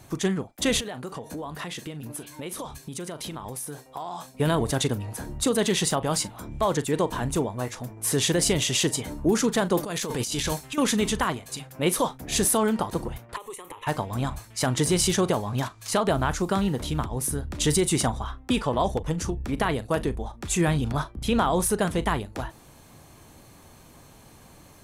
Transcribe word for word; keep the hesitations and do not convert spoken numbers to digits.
不真容。这时，两个口胡王开始编名字。没错，你就叫提马欧斯。哦，原来我叫这个名字。就在这时，小表醒了，抱着决斗盘就往外冲。此时的现实世界，无数战斗怪兽被吸收，又是那只大眼睛。没错，是骚人搞的鬼。他不想打牌搞王样了，想直接吸收掉王样。小表拿出刚硬的提马欧斯，直接具象化，一口老火喷出，与大眼怪对搏，居然赢了。提马欧斯干飞大眼怪。